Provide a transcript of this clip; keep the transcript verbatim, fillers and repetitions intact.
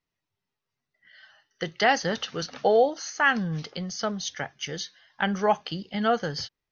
The desert was all sand in some stretches and rocky in others.